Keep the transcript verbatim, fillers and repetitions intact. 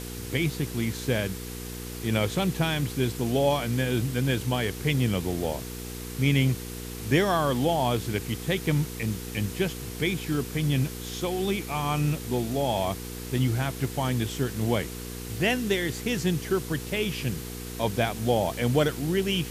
basically said, you know, sometimes there's the law and then there's my opinion of the law. Meaning, there are laws that if you take them and, and just base your opinion solely on the law, then you have to find a certain way. Then there's his interpretation of that law and what it really